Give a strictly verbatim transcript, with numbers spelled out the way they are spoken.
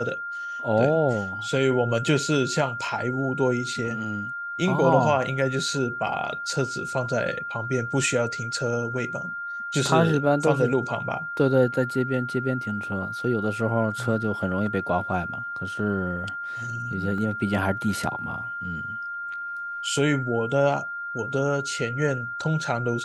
对，哦，所以我们就是像排污多一些。嗯，英国的话，哦，应该就是把车子放在旁边，不需要停车位吧，就它是一是放在般都是，路旁吧。对对，在街边街边停车，所以有的时候车嗯就很容易被刮坏嘛。可是有些因为毕竟还是地小嘛，嗯。所以我的我的前院通常都